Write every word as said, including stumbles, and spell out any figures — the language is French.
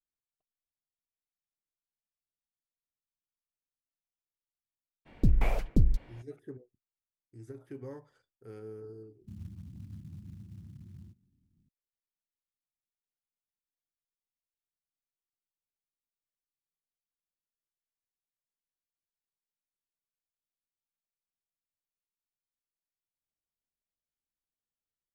Exactement. Exactement. Euh,